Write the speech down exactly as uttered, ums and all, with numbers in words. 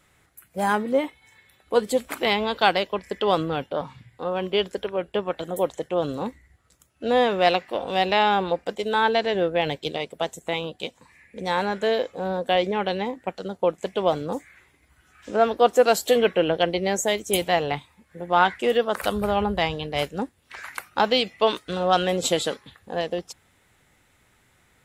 രാവിലെ പൊതിച്ചെടുത്ത് തേങ്ങ കടയിൽ കൊടുത്തിട്ട് വന്നു കേട്ടോ. വണ്ടി എടുത്തിട്ട് പോയിട്ട് പെട്ടെന്ന് കൊടുത്തിട്ട് വന്നു. ഇന്ന് വില വില മുപ്പത്തിനാലര രൂപയാണ് കിലോയ്ക്ക് പച്ചത്തേങ്ങയ്ക്ക്. ഞാനത് കഴിഞ്ഞ ഉടനെ പെട്ടെന്ന് കൊടുത്തിട്ട് വന്നു. ഇപ്പോൾ നമുക്ക് കുറച്ച് റെസ്റ്റും കിട്ടുമല്ലോ, കണ്ടിന്യൂസ് ആയിട്ട് ചെയ്തതല്ലേ. അപ്പോൾ ബാക്കി ഒരു പത്തൊമ്പതോളം തേങ്ങ ഉണ്ടായിരുന്നു. അത് ഇപ്പം വന്നതിന് ശേഷം, അതായത്